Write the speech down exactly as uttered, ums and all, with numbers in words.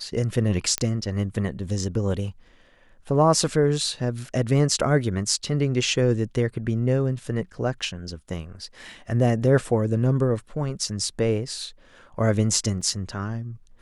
infinite extent and infinite divisibility, philosophers have advanced arguments tending to show that there could be no infinite collections of things, and that therefore the number of points in space, or of instants in time,